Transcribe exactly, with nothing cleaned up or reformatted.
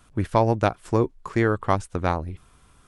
We followed that float clear across the valley.